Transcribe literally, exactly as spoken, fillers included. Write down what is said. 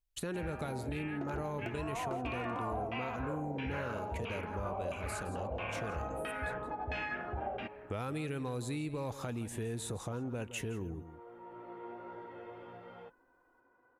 شنن غزنین مرا بنشاندند و معلوم نه که در باب حسنک چه رفت. و امیر ماضی با خلیفه سخن بر چه رو؟